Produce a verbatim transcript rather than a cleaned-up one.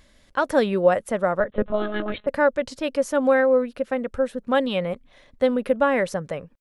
"I'll tell you what," said Robert. "Suppose we wish the carpet to take us somewhere where we could find a purse with money in it. Then we could buy her something."